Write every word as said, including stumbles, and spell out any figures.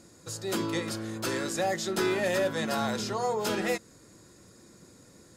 Just in case there's actually a heaven, I sure would hate.